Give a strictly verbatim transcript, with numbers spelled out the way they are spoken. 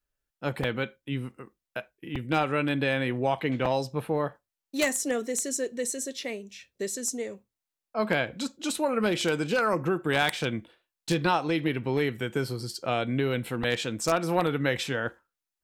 Okay, but you've uh, you've not run into any walking dolls before? Yes, no, this is a this is a change. This is new. Okay, just just wanted to make sure. The general group reaction did not lead me to believe that this was uh, new information, so I just wanted to make sure.